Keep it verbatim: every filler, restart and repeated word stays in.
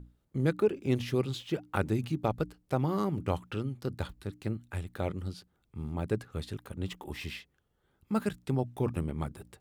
مےٚ کٔر انشورنس چہ ادٲیگی باپت تمام ڈاکٹرن تہٕ دفتر کٮ۪ن اہلکارن ہٕنٛز مدد حٲصل کرنٕچ کوشش، مگر تمو کوٚر نہٕ مےٚ مدد۔